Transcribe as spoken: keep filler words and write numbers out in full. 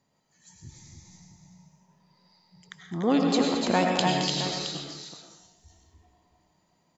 Мультик про кису.